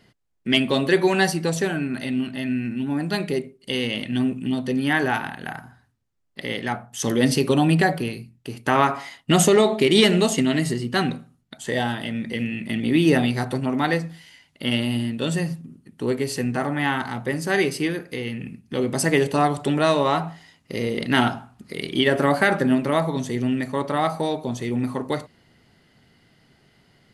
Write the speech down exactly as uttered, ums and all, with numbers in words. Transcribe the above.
Me encontré con una situación en, en un momento en que eh, no, no tenía la, la, eh, la solvencia económica que, que estaba no solo queriendo, sino necesitando. O sea, en, en- en mi vida, mis gastos normales. Eh, entonces tuve que sentarme a, a pensar y decir, eh, lo que pasa es que yo estaba acostumbrado a, eh, nada, eh, ir a trabajar, tener un trabajo, conseguir un mejor trabajo, conseguir un mejor puesto